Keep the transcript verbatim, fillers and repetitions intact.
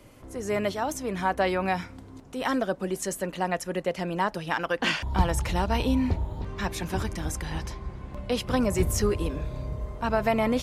Sie sehen nicht aus wie ein harter Junge. Die andere Polizistin klang, als würde der Terminator hier anrücken. Alles klar bei Ihnen? Hab schon Verrückteres gehört. Ich bringe Sie zu ihm. Aber wenn er nicht